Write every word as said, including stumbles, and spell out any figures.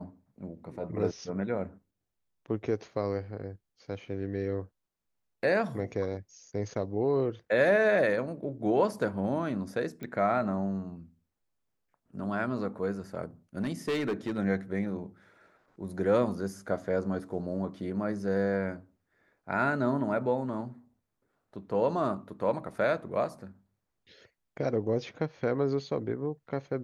O café do Brasil é Mas melhor. por que tu fala? É, você acha ele meio, É, como é que é? Sem sabor? é, é um- o gosto é ruim, não sei explicar, não, não é a mesma coisa, sabe? Eu nem sei daqui de onde é que vem o- os grãos desses cafés mais comuns aqui, mas é. Ah, não, não é bom, não. Tu toma, tu toma café? Tu gosta? Cara, eu gosto de café, mas eu só bebo café